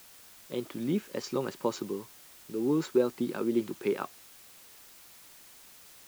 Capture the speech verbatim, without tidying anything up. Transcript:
and to live as long as possible the world's wealthy are willing to pay up